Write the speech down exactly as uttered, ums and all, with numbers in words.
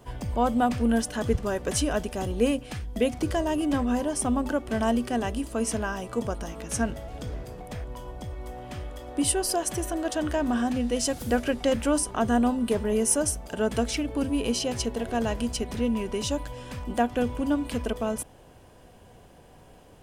पदमा पुनर्स्थापित भएपछि अधिकारीले व्यक्तिका लागि नभएर समग्र प्रणालीका लागि फैसला आएको बताएका छन्। विश्व स्वास्थ्य संगठनका महानिर्देशक डाक्टर टेड्रोस अधानोम गेब्रेयेसस र दक्षिण पूर्वी एसिया क्षेत्रका लागि क्षेत्रीय निर्देशक डाक्टर पुनम खेत्रपाल